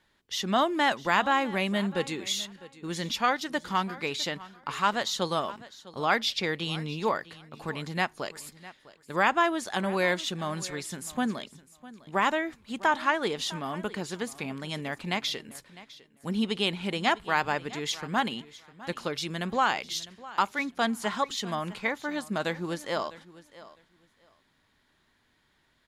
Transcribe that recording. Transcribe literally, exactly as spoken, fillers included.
Shimon met Rabbi Raymond Badush, who was in charge of the congregation Ahavat Shalom, a large charity in New York, according to Netflix. The rabbi was unaware of Shimon's recent swindling. Rather, he thought highly of Shimon because of his family and their connections. When he began hitting up Rabbi Badush for money, the clergyman obliged, offering funds to help Shimon care for his mother who was ill.